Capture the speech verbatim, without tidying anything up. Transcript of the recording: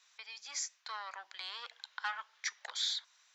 Переведи сто рублей Арчукос.